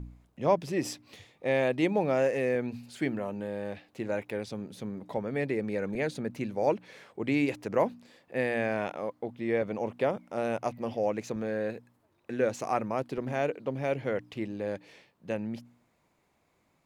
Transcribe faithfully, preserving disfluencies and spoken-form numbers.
Ja, precis. Eh, det är många eh, swimrun-tillverkare som, som kommer med det mer och mer som ett tillval. Och det är jättebra. Eh, och det är även Orca. Eh, att man har liksom eh, lösa armar. De här, de här hör till eh, den mitt